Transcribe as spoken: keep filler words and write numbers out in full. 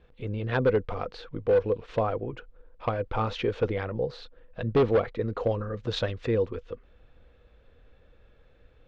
In the inhabited parts, we bought a little firewood, hired pasture for the animals, and bivouacked in the corner of the same field with them.